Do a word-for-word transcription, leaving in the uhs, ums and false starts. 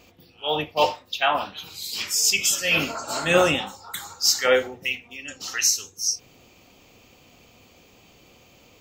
Lollipop Challenge. sixteen million Scoville heat unit crystals.